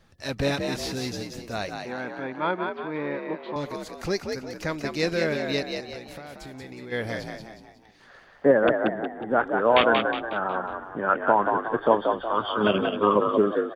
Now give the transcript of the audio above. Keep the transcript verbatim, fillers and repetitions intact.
about this season today. There have been moments where it looks like it's clicked and come together, and yet there have been far too many where it hasn't. Yeah, that's exactly right. And, um, you know, at times it's obviously frustrating as well because